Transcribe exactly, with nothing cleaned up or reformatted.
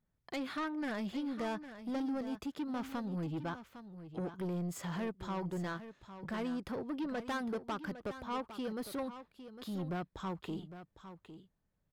ꯑꯩꯍꯥꯛꯅ ꯑꯍꯤꯡꯗ ꯂꯂꯣꯟ ꯏꯇꯤꯛꯀꯤ ꯃꯐꯝ ꯑꯣꯏꯔꯤꯕ ꯑꯣꯛꯂꯦꯟꯗ ꯁꯍꯔ ꯐꯥꯎꯗꯨꯅ ꯒꯥꯔꯤ ꯊꯧꯕꯒꯤ ꯃꯇꯥꯡꯗ ꯄꯥꯈꯠꯄ ꯐꯥꯎꯈꯤ ꯑꯃꯁꯨꯡ ꯀꯤꯕ ꯐꯥꯎꯈꯤ꯫